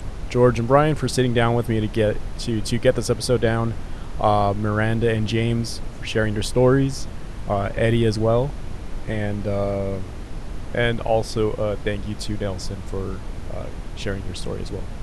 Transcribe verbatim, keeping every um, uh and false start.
George and Brian for sitting down with me to get to to get this episode down. Uh, Miranda and James for sharing their stories. Uh, Eddie as well, and uh, and also uh, thank you to Nelson for uh, sharing your story as well.